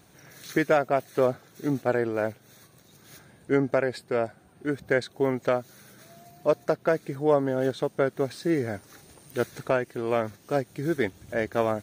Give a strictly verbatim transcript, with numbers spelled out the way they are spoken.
Pitää katsoa ympärilleen ympäristöä, yhteiskuntaa, ottaa kaikki huomioon ja sopeutua siihen, jotta kaikilla on kaikki hyvin, eikä vaan